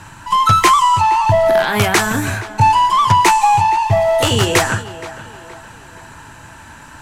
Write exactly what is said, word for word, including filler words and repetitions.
Ah, yeah. Yeah.